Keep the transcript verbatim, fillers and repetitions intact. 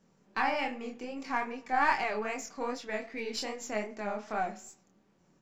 I am meeting Tamika at West Coast Recreation Centre first